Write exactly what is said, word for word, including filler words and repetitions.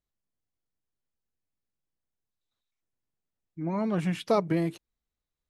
Mano, a gente tá bem aqui.